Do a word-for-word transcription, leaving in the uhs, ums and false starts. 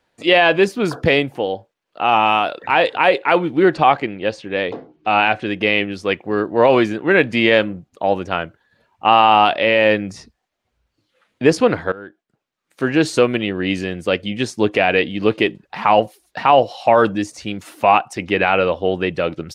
Yeah, this was painful. Uh, I, I, I, we were talking yesterday uh, after the game, just like we're we're always we're in a D M all the time, uh, and this one hurt for just so many reasons. Like you just look at it, you look at how how hard this team fought to get out of the hole they dug themselves.